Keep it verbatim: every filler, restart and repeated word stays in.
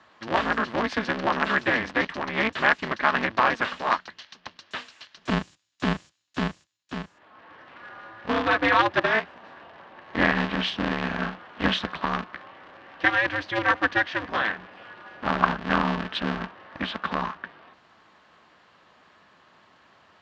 one hundred Voices in one hundred Days, Day twenty-eight, Matthew McConaughey buys a clock. Will that be all today? Yeah, just the, uh, just the clock. Can I interest you in our protection plan? Uh, no, it's a, it's a clock.